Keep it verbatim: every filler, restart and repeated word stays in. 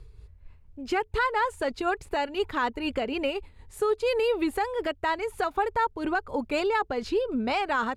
જથ્થાના સચોટ સ્તરની ખાતરી કરીને સૂચિની વિસંગતતાને સફળતાપૂર્વક ઉકેલ્યા પછી મેં રાહત